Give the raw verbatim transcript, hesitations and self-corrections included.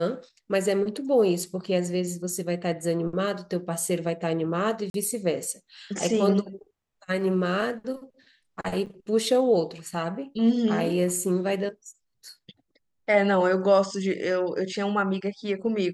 Mas é muito bom isso, porque às vezes você vai estar desanimado, teu parceiro vai estar animado e vice-versa. Aí quando Sim. tá animado, aí puxa o outro, sabe? Uhum. Aí assim vai dando. É, não, eu gosto de. Eu, eu tinha uma amiga que ia comigo.